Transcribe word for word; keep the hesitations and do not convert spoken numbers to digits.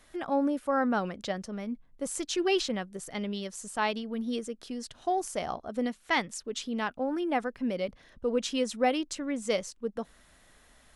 And only for a moment, gentlemen, the situation of this enemy of society when he is accused wholesale of an offense which he not only never committed, but which he is ready to resist with the